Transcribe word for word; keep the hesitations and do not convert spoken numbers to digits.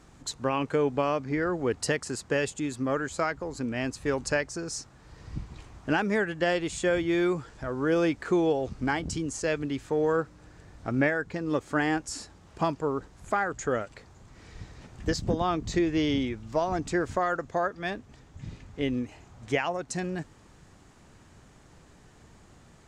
It's Bronco Bob here with Texas Best Used Motorcycles in Mansfield, Texas. And I'm here today to show you a really cool nineteen seventy-four American LaFrance pumper fire truck. This belonged to the Volunteer Fire Department in Gallatin,